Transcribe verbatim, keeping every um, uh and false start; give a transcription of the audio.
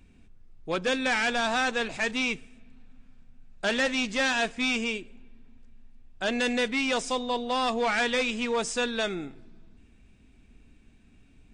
ودل على هذا الحديث الذي جاء فيه أن النبي صلى الله عليه وسلم